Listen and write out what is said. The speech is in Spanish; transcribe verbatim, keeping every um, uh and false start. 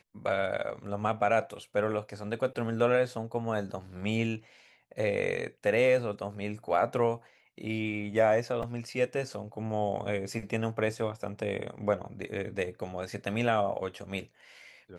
ba- los más baratos, pero los que son de cuatro mil dólares son como del dos mil tres o dos mil cuatro y ya esos dos mil siete son como, eh, sí tiene un precio bastante, bueno, de, de como de siete mil a ocho mil.